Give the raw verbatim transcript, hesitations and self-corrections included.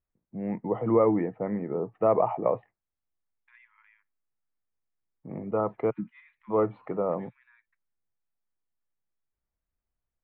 و- وحلو أوي يعني، فاهم؟ يبقى في دهب أحلى أصلا. يعني دهب كده فايبس كده.